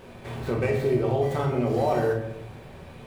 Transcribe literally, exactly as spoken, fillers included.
So basically the whole time in the water,